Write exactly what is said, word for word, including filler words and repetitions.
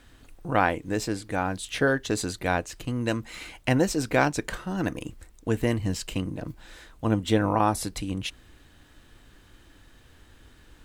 Right. This is God's church. This is God's kingdom. And this is God's economy within his kingdom, one of generosity and